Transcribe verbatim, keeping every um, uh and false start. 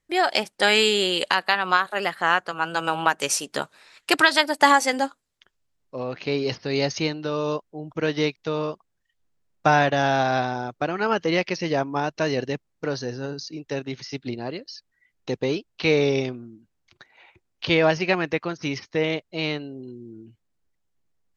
Yo estoy acá nomás relajada tomándome un matecito. ¿Qué proyecto estás haciendo? Ok, estoy haciendo un proyecto para, para una materia que se llama Taller de Procesos Interdisciplinarios, T P I, que, que básicamente consiste en,